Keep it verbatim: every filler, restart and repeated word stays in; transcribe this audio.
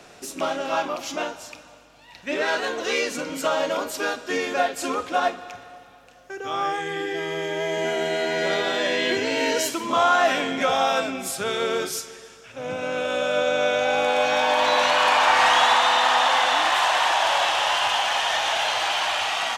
Ist mein Reim auf Schmerz. Wir werden Riesen sein, uns wird die Welt zu klein. Dein ist mein ganzes